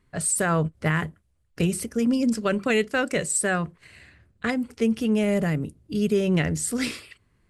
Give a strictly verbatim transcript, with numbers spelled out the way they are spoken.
So that basically means one-pointed focus. So I'm thinking it, I'm eating, I'm sleeping.